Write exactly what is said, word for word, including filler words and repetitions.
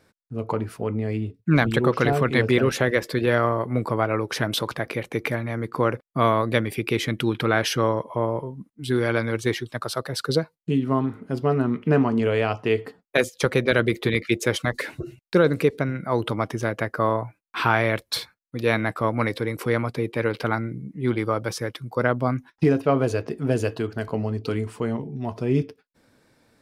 ez a kaliforniai Nem bíróság, csak a kaliforniai illetve... bíróság, ezt ugye a munkavállalók sem szokták értékelni, amikor a gamification túltolása az ő ellenőrzésüknek a szakeszköze. Így van, ez már nem, nem annyira játék. Ez csak egy darabig tűnik viccesnek. Tulajdonképpen automatizálták a há er-t, ugye ennek a monitoring folyamatait, erről talán Júlival beszéltünk korábban. Illetve a vezet, vezetőknek a monitoring folyamatait.